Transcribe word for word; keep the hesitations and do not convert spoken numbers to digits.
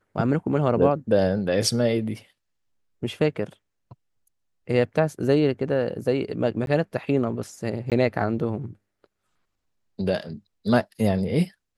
وعمالين كلهم ورا ده, بعض. ده, ده اسمها ايه دي؟ مش فاكر. هي بتاع زي كده، زي م- مكان الطحينة بس هناك عندهم. ده ما يعني ايه؟